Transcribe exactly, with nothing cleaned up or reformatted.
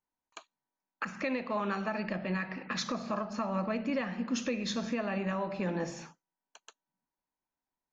Azkenekoon aldarrikapenak askoz zorrotzagoak baitira ikuspegi sozialari dagokionez.